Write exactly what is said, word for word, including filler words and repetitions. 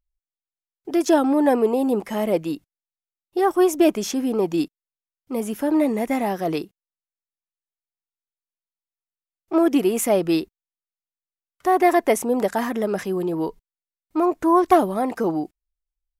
د جامو نمونې نیمکاره دي یا خو هېڅ بیاتې شوي نه دي. نظیفه هم نن نه ده راغلې. مدیرې صاحبې، تا دغه تصمیم د قهر له مخې ونیو. موږ ټول تاوان کوو.